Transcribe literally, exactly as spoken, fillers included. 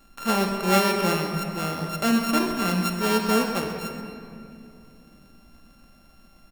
has gray ground floor and sometimes glaze over.